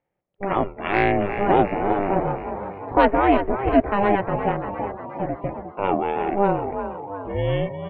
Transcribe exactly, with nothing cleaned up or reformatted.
Trois ans et associé de travail à temps plein, s'il vous plaît. Ah ouais. Ouais.